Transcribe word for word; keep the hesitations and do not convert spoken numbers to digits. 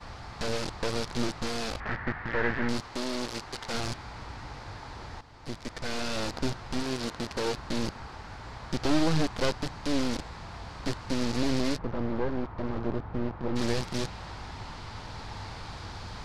ela, ela começou a história de motivo, de ficar, de ficar confuso, pensar assim. Então ela retrata esse, esse momento da mulher, esse amadurecimento da mulher,